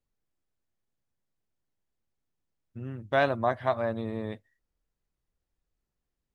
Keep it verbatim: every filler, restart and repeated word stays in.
مم، فعلا معاك حق يعني.